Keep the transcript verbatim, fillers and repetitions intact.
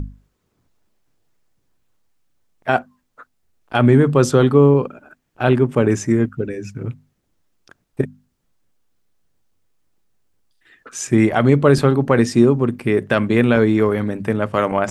A, a mí me pasó algo, algo parecido con eso. Te- Sí, a mí me pareció algo parecido porque también la vi obviamente en la farmacia.